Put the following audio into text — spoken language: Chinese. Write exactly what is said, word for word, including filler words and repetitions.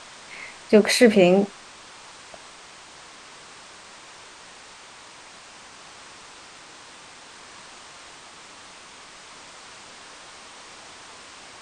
就视频。